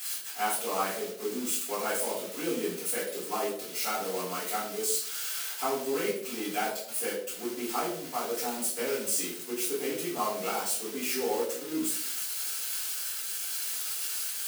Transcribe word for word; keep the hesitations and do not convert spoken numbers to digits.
after I had produced what I thought a brilliant effect of light and shadow on my canvas, how greatly that effect would be heightened by the transparency which the painting on glass would be sure to produce.